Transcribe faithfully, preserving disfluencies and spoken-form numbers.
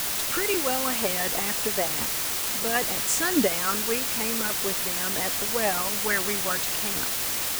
pretty well ahead after that, but at sundown we came up with them at the well where we were to camp.